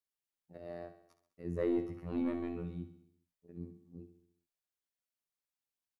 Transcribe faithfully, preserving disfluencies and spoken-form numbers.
آه، زي تكريما منه ليه.